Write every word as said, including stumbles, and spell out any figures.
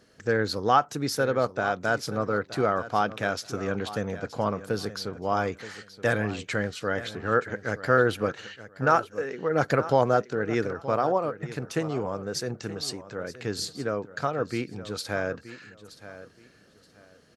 There's a lot to be said about that. That's another two-hour podcast to the understanding of the quantum physics of why that energy transfer actually hurt, occurs. But not we're not going to pull on that thread either. But I want to continue on this intimacy thread because, you know, Connor Beaton just had